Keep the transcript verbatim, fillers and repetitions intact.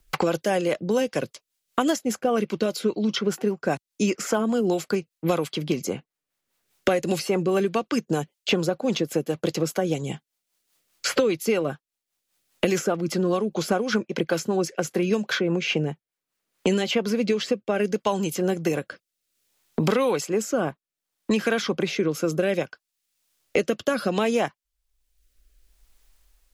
В квартале Блэкард она снискала репутацию лучшего стрелка и самой ловкой воровки в гильдии. Поэтому всем было любопытно, чем закончится это противостояние. «Стой, тело!» Лиса вытянула руку с оружием и прикоснулась острием к шее мужчины. «Иначе обзаведешься парой дополнительных дырок». «Брось, лиса!» — нехорошо прищурился здоровяк. «Эта птаха моя!»